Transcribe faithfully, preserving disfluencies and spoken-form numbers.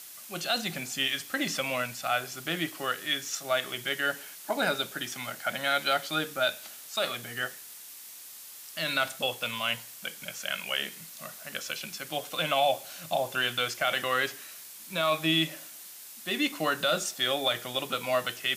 which as you can see is pretty similar in size. The baby core is slightly bigger, probably has a pretty similar cutting edge actually, but slightly bigger. And that's both in length, thickness, and weight, or I guess I shouldn't say both, in all, all three of those categories. Now the baby core does feel like a little bit more of a K